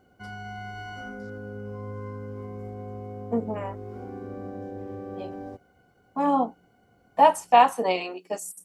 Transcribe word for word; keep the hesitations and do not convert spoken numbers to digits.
Mhm. Yeah. Well, that's fascinating because